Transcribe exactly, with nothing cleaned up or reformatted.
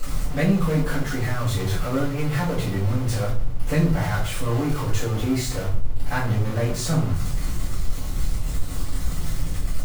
Many Greek country houses are only inhabited in winter, then perhaps for a week or two at Easter, and in the late summer.